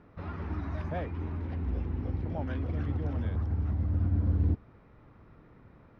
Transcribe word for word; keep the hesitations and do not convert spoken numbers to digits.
Hey, come on, man. You can't be doing this.